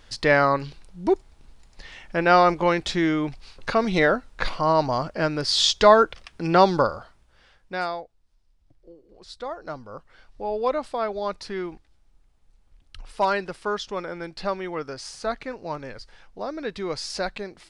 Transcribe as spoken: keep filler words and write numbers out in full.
down, boop. And now I'm going to come here, comma, and the start number. Now, start number, well, what if I want to find the first one and then tell me where the second one is? Well, I'm going to do a second